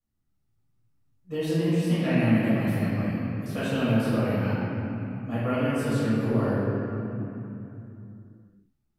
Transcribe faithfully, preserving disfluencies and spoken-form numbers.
There's an interesting dynamic in my family, especially when I was growing up. My brother and sister who are